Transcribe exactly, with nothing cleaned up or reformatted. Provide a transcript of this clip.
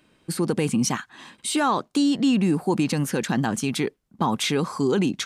苏的背景下，需要低利率货币政策传导机制保持合理